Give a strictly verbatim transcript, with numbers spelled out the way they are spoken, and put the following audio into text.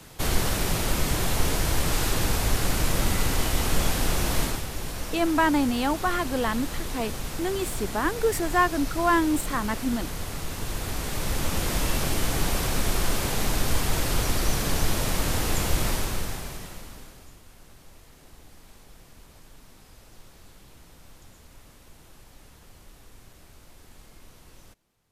M बानायनायाव बाहागो लानो थाखाय नों इसेबां गोसो जागोनखौ आं सानाखैमोन।